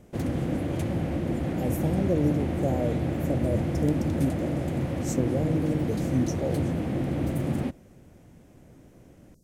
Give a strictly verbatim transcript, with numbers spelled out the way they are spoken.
I found a little crowd of about thirty people surrounding the huge hall.